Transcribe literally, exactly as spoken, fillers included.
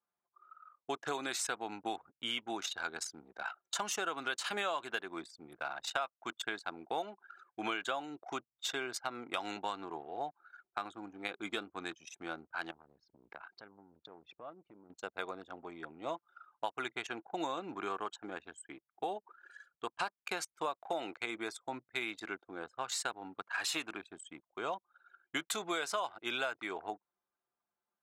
오태훈의 시사본부 이 부 시작하겠습니다. 청취자 여러분들의 참여 기다리고 있습니다. 샵 구칠삼공, 우물정 구칠삼공 번으로 방송 중에 의견 보내주시면 반영하겠습니다. 짧은 문자 오십 원, 긴 문자 백 원의 정보 이용료, 어플리케이션 콩은 무료로 참여하실 수 있고, 또 팟캐스트와 콩, 케이비에스 홈페이지를 통해서 시사본부 다시 들으실 수 있고요. 유튜브에서 일라디오 혹